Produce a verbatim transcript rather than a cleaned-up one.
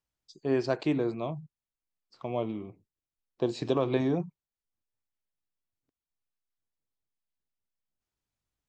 Es Aquiles, ¿no? Es como el... ¿te- ¿Sí te lo has leído?